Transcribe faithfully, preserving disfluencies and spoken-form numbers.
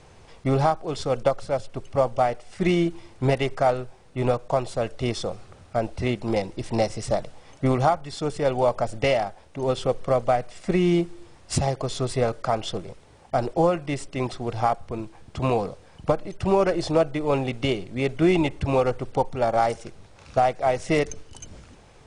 You will have also doctors to provide free medical, you know, consultation and treatment if necessary. You will have the social workers there to also provide free psychosocial counseling. And all these things would happen tomorrow. But it, tomorrow is not the only day. We are doing it tomorrow to popularize it. Like I said,